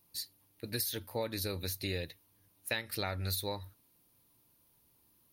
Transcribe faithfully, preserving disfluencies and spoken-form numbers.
But this record is oversteered. Thanks, Loudnessor.